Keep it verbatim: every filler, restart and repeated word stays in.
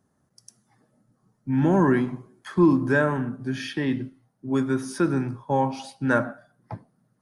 Maury pulled down the shade with a sudden harsh snap.